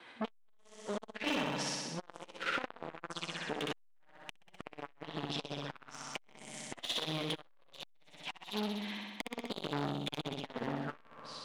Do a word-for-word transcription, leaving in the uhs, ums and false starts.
Especially